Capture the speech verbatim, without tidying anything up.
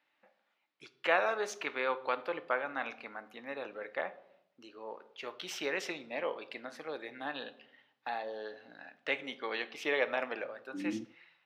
Y cada vez que veo cuánto le pagan al que mantiene la alberca, digo, yo quisiera ese dinero y que no se lo den al, al técnico, yo quisiera ganármelo. Entonces,